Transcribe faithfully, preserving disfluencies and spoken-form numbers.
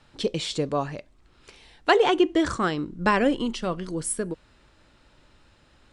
که اشتباهه. ولی اگه بخوایم برای این چاقی قصه